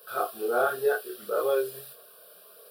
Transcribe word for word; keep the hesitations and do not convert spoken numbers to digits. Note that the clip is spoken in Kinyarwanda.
ha umwanya imbabazi